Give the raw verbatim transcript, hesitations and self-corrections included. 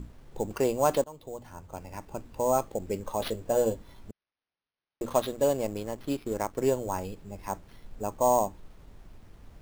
ผมเกรงว่าจะต้องโทรถามก่อนนะครับเพราะเพราะว่าผมเป็น call center คือ call center เนี่ยมีหน้าที่คือรับเรื่องไว้นะครับแล้วก็